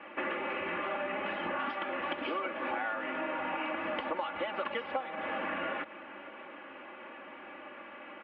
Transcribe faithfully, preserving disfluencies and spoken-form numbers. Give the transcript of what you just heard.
Good, Harry. Come on, hands up, get tight.